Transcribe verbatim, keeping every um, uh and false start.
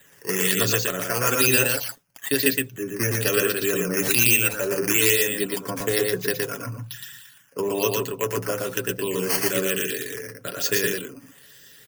eh, no sé, para salvar vidas, sí o sí tienes que haber estudiado medicina, saber bien, bien con gente, etcétera, ¿no? O otro podcast que te puedo decir, a ver, eh, para ser